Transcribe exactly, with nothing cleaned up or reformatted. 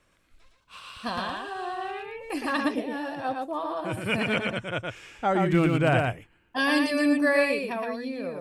Hi. Hi. Applause. How are you doing today? I'm doing great. How are you?